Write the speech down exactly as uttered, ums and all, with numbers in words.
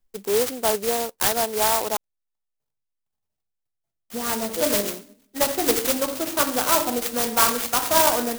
zu bilden, weil wir einmal im Jahr oder... Ja, natürlich. Natürlich, den Luxus haben wir auch. Und ich meine, warmes Wasser und dann